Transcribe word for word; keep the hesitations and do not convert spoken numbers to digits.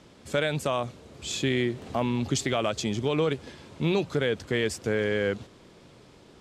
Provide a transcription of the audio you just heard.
Diferența și am câștigat la cinci goluri. Nu cred că este